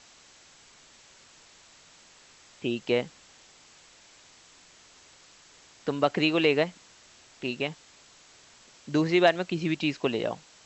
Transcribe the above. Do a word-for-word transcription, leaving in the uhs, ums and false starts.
ठीक है, तुम बकरी को ले गए, ठीक है, दूसरी बार में किसी भी चीज को ले जाओ,